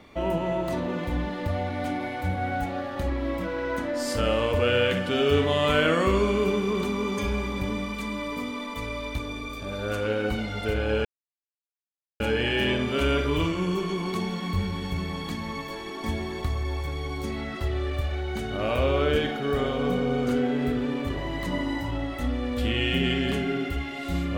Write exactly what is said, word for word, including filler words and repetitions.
So back to my room, and there in the gloom I cried tears